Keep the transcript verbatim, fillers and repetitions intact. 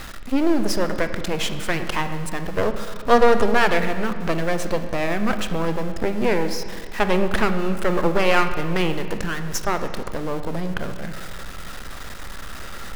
He knew the sort of reputation Frank had in Centreville, although the latter had not been a resident there much more than three years, having come from away off in Maine at the time his father took the local bank over.